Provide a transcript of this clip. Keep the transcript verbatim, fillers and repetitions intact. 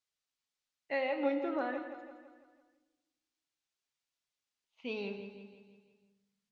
É, muito mais. Sim.